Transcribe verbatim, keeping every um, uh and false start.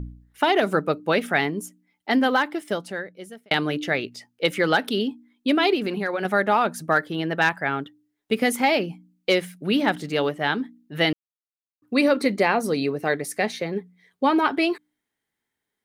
fight over book boyfriends, and the lack of filter is a family trait. If you're lucky, you might even hear one of our dogs barking in the background. Because hey, if we have to deal with them, then we hope to dazzle you with our discussion while not being